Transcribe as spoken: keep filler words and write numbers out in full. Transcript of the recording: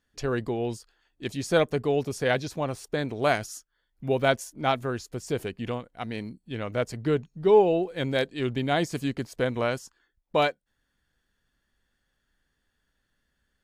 goals. If you set up the goal to say, I just want to spend less, well, that's not very specific. You don't, I mean, you know, that's a good goal, and that it would be nice if you could spend less, but